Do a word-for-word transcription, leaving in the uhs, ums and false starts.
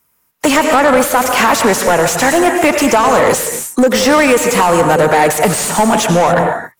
They have buttery soft cashmere sweaters starting at fifty dollars, luxurious Italian leather bags, and so much more.